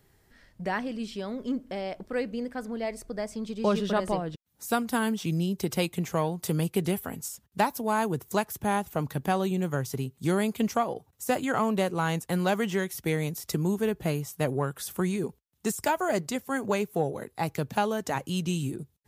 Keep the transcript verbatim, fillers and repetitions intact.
da religião, é, proibindo que as mulheres pudessem dirigir, Hoje já por exemplo. Pode. Sometimes you need to take control to make a difference. That's why with FlexPath from Capella University, you're in control. Set your own deadlines and leverage your experience to move at a pace that works for you. Discover a different way forward at capella dot e d u.